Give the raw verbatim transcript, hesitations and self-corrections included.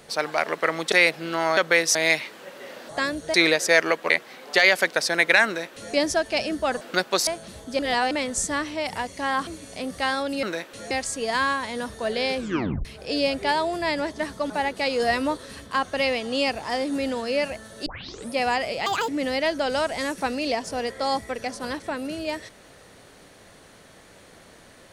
salvarlo, pero muchas veces no muchas veces es posible hacerlo porque ya hay afectaciones grandes. Pienso que es importante no es posible llevar el mensaje a cada, en cada universidad, en los colegios y en cada una de nuestras comunidades para que ayudemos a prevenir, a disminuir y llevar, a disminuir el dolor en las familias, sobre todo porque son las familias